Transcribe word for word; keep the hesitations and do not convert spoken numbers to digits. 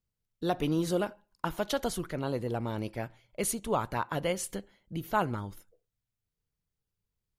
La penisola, affacciata sul canale della Manica, è situata ad est di Falmouth.